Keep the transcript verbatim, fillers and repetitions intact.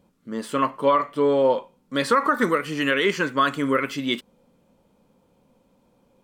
Me ne sono accorto... Me ne sono accorto in War C Generations, ma anche in War C dieci.